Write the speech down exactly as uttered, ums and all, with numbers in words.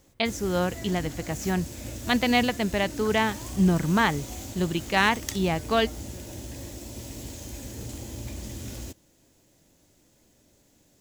el sudor y la defecación, mantener la temperatura normal, lubricar y alcohol.